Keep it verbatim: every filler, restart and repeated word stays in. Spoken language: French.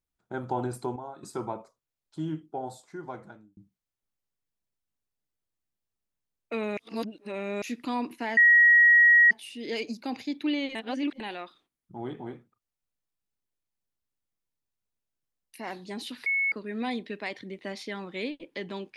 Même ton estomac, ils se battent. Qui penses-tu va gagner? Euh, euh, tu, com- 'fin, tu, y compris tous les brésiliens alors. Oui, oui. Enfin, bien sûr que le corps humain, il peut pas être détaché en vrai. Donc,